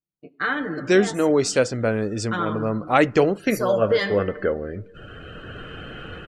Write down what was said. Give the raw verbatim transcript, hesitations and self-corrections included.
on in the There's past. no way Stetson Bennett isn't um, one of them. I don't think so we'll ever will end up going.